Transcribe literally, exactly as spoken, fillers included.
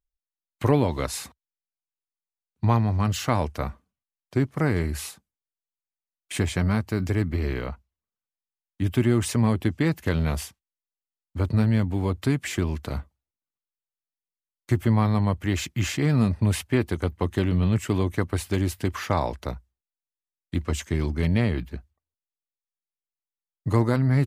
Prologas. Mama, man šalta. Tai praeis. Šešiametė drebėjo. Ji turėjo užsimauti pėdkelnes, bet namie buvo taip šilta. Kaip įmanoma prieš išeinant nuspėti, kad po kelių minučių lauke pasidarys taip šalta, ypač kai ilgai nejudi. Gal galime